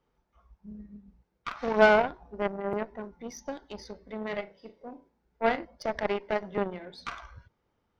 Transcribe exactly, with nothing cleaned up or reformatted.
Jugaba de mediocampista y su primer equipo fue Chacarita Juniors.